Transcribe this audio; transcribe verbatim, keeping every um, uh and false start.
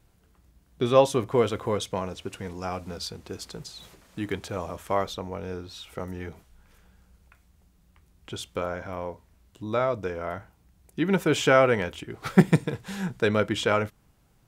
There's also, of course, a correspondence between loudness and distance. You can tell how far someone is from you just by how loud they are. Even if they're shouting at you, they might be shouting.